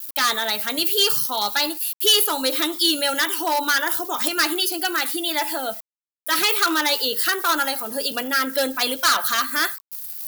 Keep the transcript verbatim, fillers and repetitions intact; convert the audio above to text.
การอะไรคะนี่พี่ขอไปพี่ส่งไปทั้งอีเมลนะโทรมาแล้วเขาบอกให้มาที่นี่ฉันก็มาที่นี่แล้วเธอจะให้ทำอะไรอีกขั้นตอนอะไรของเธออีกมันนานเกินไปหรือเปล่าคะฮะ